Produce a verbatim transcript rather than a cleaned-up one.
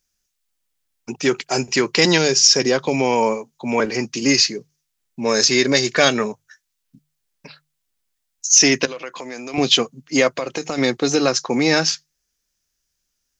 Antio, antioqueño es, sería como, como el gentilicio, como decir mexicano. Sí, te lo recomiendo mucho. Y aparte también pues de las comidas,